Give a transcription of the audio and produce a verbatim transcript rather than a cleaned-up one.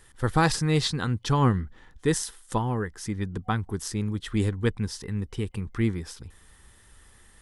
For fascination and charm, this far exceeded the banquet scene which we had witnessed in The Taking previously.